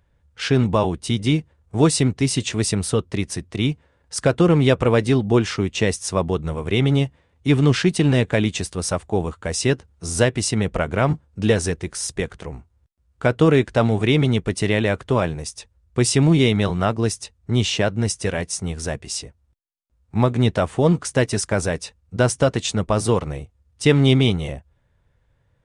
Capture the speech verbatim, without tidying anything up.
Шинбао Ти Ди восемь тысяч восемьсот тридцать три, с которым я проводил большую часть свободного времени, и внушительное количество совковых кассет с записями программ для зет икс Spectrum, которые к тому времени потеряли актуальность, посему я имел наглость нещадно стирать с них записи. Магнитофон, кстати сказать, достаточно позорный, тем не менее.